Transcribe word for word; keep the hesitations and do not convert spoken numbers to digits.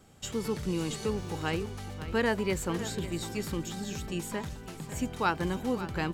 suas opiniões pelo correio para a Direção dos Serviços de Assuntos de Justiça, situada na Rua do Campo,